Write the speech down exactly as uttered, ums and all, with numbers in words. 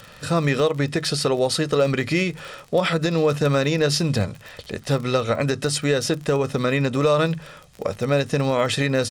خام غرب تكساس الوسيط الأمريكي واحد وثمانين سنتا، لتبلغ عند التسوية ستة وثمانين دولارا وثمانية وعشرين